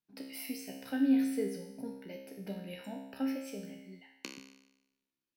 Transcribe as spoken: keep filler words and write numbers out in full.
fut sa première saison complète dans les rangs professionnels.